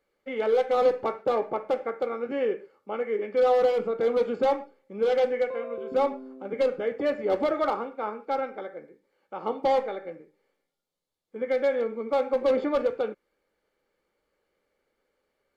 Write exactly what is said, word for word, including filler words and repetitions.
ఎల్లకాలే పట్ట పట్టం కట్టడం అనేది మనకి ఎన్టీ రామారావు గారి టైంలో చూసాం, ఇందిరాగాంధీ గారి టైంలో చూసాం. అందుకని దయచేసి ఎవరు కూడా అహంక అహంకారాన్ని కలకండి, అహంభావం కలకండి. ఎందుకంటే ఇంకా ఇంకొక విషయం కూడా చెప్తాను.